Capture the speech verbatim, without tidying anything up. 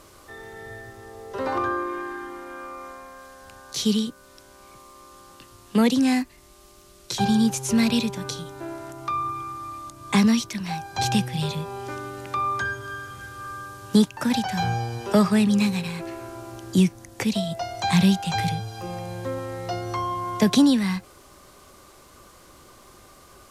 霧、森が霧に包まれるとき、あの人が来てくれる。にっこりと微笑みながらゆっくり歩いてくる。時には